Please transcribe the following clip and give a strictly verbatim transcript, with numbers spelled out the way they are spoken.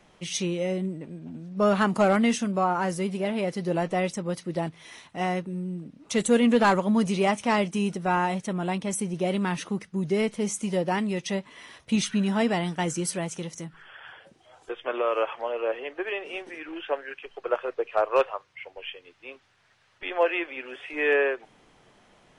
با همکارانشون با اعضای دیگر هیئت دولت در ارتباط بودن. چطور این رو در واقع مدیریت کردید و احتمالاً کسی دیگری مشکوک بوده تستی دادن یا چه پیش بینی هایی برای این قضیه صورت گرفته؟ بسم الله الرحمن الرحیم. ببینید این ویروس همونجور که خب بالاخره به کرات هم شما شنیدین، بیماری ویروسی